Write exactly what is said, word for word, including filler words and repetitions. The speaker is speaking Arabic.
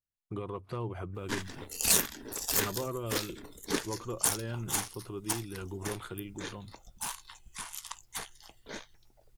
جربتها وبحبها جدا. انا بقرا بقرا حاليا الفتره دي لجبران خليل جبران.